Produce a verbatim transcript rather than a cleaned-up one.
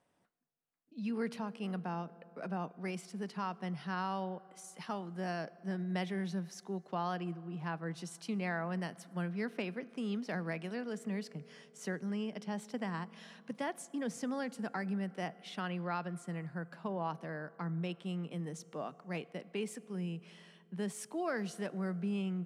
You were talking about about Race to the Top and how how the the measures of school quality that we have are just too narrow, and that's one of your favorite themes. Our regular listeners can certainly attest to that. But that's, you know, similar to the argument that Shani Robinson and her co-author are making in this book, right? That basically the scores that we're being